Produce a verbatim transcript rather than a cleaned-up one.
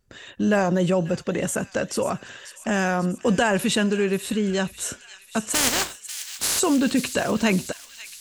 lönejobbet på det sättet. Så. Um, och därför kände du dig fri att, att säga som du tyckte och tänkte.